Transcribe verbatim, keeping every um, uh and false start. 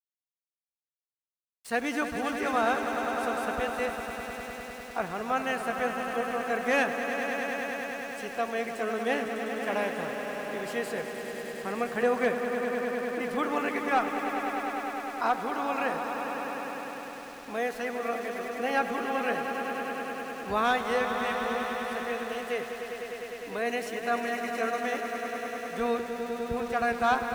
सभी जो फूल थे वह सब सफेद थे और हनुमान ने सफेद फूल तोड़ तोड़ करके सीता मैया के चरणों में चढ़ाया था। ये विशेष है। हनुमान खड़े हो गए, नहीं झूठ बोल रहे क्या आप? झूठ बोल रहे, मैं सही बोल रहा हूँ। नहीं आप झूठ बोल रहे, वहाँ एक भी फूल सफेद नहीं थे। मैंने सीता मैया के चरणों में जो फूल चढ़ाया था